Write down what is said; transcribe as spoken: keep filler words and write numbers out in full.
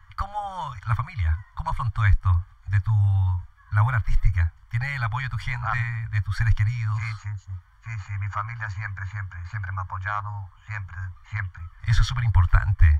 ¿Cómo la familia, cómo afrontó esto de tu labor artística? ¿Tiene el apoyo de tu gente, ah, de tus seres queridos? Sí, sí, sí. Sí, sí, mi familia siempre, siempre, siempre me ha apoyado, siempre, siempre. Eso es súper importante.